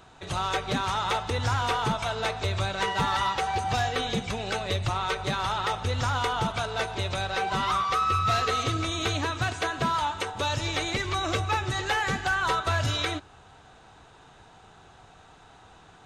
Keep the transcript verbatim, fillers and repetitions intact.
भाग्या बिलावल के वरंदा बरी भूए भाग्या बिलावल के वरंदा बरी मीह वसंदा बरी मुँह मिलंदा बरी